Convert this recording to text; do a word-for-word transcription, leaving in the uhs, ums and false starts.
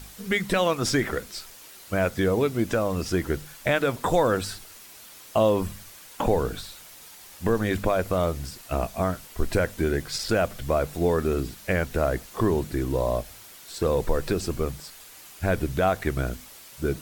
I wouldn't be telling the secrets, Matthew. I wouldn't be telling the secrets. And of course, of course, Burmese pythons uh, aren't protected except by Florida's anti-cruelty law. So participants had to document that